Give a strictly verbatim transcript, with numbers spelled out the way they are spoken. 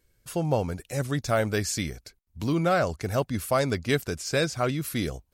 moment every time they see it. Blue Nile can help you find the gift that says how you feel